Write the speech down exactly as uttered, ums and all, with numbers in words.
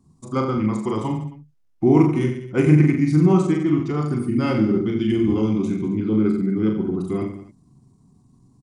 plata ni más corazón. Porque hay gente que te dice, no, es que hay que luchar hasta el final, y de repente yo he durado en doscientos mil dólares que me doy por un restaurante.